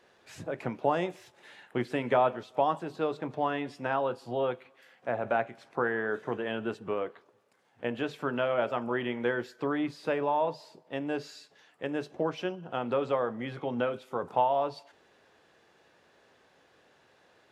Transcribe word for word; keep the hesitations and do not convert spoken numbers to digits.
complaints. We've seen God's responses to those complaints. Now let's look at Habakkuk's prayer toward the end of this book. And just for note, as I'm reading, there's three selahs in this in this portion. Um, those are musical notes for a pause.